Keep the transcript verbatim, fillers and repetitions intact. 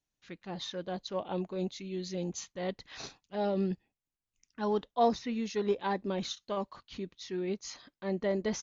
Africa. So that's what I'm going to use instead. Um, I would also usually add my stock cube to it, and then this